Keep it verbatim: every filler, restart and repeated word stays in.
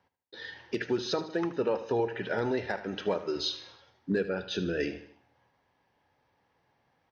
It was something that I thought could only happen to others, never to me.